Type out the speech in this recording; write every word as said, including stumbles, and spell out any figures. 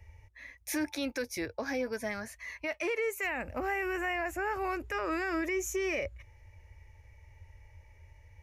通勤途中、おはようございます。いや、エルさん、おはようございます。わ、ほんと、うわ、嬉しい。